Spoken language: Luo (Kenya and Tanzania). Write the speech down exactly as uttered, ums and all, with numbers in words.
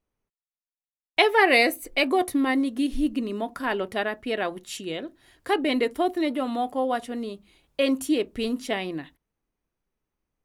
Everest e got ma nigi higni mokalo tara piero auchiel, ka bende thothne jomoko wacho ni entie e piny China.